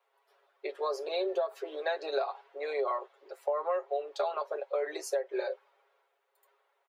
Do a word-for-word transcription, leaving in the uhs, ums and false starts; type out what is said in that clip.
It was named after Unadilla, New York, the former hometown of an early settler.